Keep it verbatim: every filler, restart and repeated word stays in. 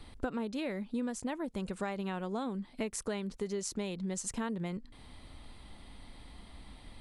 "But my dear, you must never think of riding out alone," exclaimed the dismayed Missus Condiment.